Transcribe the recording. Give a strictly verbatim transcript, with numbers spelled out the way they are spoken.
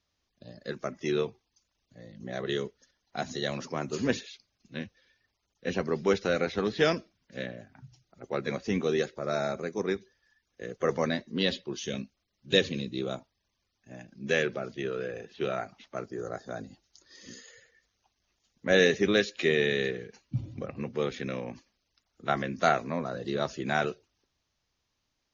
Eh, el partido eh, me abrió hace ya unos cuantos meses. Eh. Esa propuesta de resolución, eh, a la cual tengo cinco días para recurrir, eh, propone mi expulsión definitiva eh, del Partido de Ciudadanos, Partido de la Ciudadanía. Me he de decirles que, bueno, no puedo sino lamentar, ¿no?, la deriva final